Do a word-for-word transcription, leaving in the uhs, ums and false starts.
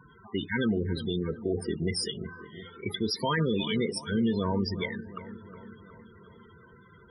The animal has been reported missing. It was finally in its owner's arms again.